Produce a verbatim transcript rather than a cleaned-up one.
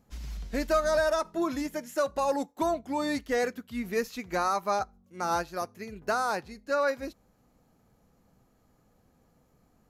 Então, galera, a polícia de São Paulo conclui o inquérito que investigava Nájila Trindade. Então, a investigação...